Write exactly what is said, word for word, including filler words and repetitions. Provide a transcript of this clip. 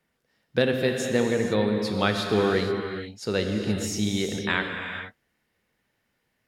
benefits. Then we're going to go into my story so that you can see and act